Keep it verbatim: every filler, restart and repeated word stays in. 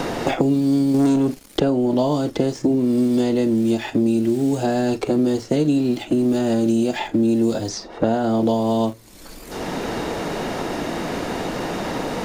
حملوا التوراة ثم لم يحملوها كمثل الحمار يحمل أسفارا